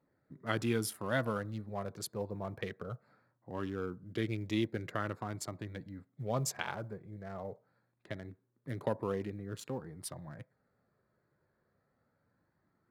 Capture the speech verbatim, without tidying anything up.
ideas forever and you wanted to spill them on paper, or you're digging deep and trying to find something that you once had that you now can in- incorporate into your story in some way.